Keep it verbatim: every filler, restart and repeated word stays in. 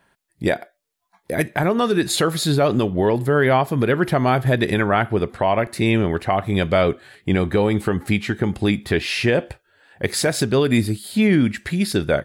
Yeah. I, I don't know that it surfaces out in the world very often, but every time I've had to interact with a product team and we're talking about, you know, going from feature complete to ship, accessibility is a huge piece of that